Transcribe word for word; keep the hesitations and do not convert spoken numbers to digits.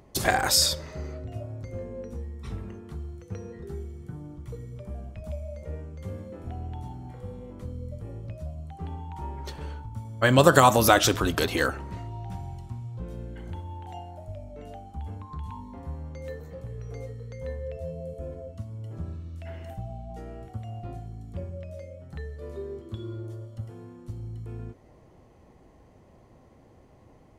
Pass. I mean, Mother Gothel's actually pretty good here.